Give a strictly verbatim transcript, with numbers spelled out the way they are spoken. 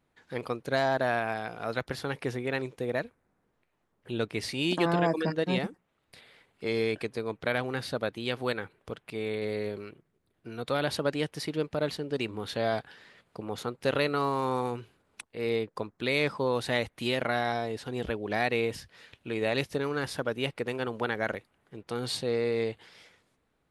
a encontrar a, a otras personas que se quieran integrar. Lo que sí yo te Ah, bacán. recomendaría, eh, que te compraras unas zapatillas buenas, porque mm, no todas las zapatillas te sirven para el senderismo. O sea, como son terrenos eh, complejos, o sea, es tierra, eh, son irregulares, lo ideal es tener unas zapatillas que tengan un buen agarre. Entonces,